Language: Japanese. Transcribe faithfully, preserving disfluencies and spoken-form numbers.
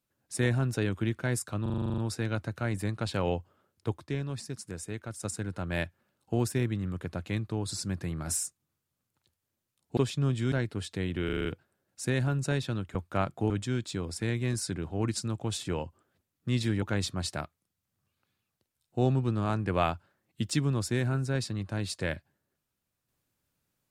性犯罪を繰り返す可能性が高い前科者を特定の施設で生活させるため、法整備に向けた検討を進めています。今年の重大としている性犯罪者の許可・居住地を制限する法律の骨子をにじゅうよっかにしました。法務部の案では、一部の性犯罪者に対して